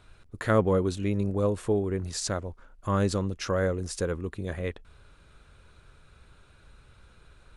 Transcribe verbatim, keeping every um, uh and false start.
The cowboy was leaning well forward in his saddle, eyes on the trail instead of looking ahead.